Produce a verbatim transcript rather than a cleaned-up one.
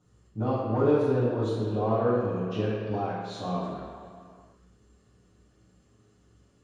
Not one of them was the daughter of a jet-black sovereign.